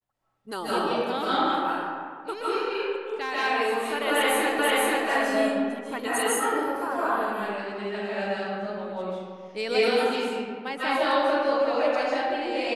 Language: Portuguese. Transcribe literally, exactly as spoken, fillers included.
Não. Não? Hum, cara, Cara, esse parece parece essa, essa parece cara cara de, de de, de palhaçada palhaçada que eu tô total, falando, né? né? Ali dentro da cara dela, no Tamagotchi. Ela Ela disse, disse, mas a mas a outra outra tocou, tocou, eu eu vou vou te te atender. atender.